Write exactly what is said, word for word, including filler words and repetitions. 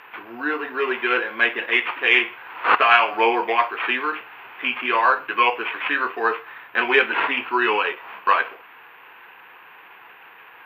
really, really good at making H K style roller block receivers. T T R developed this receiver for us, and we have the C three oh eight rifle.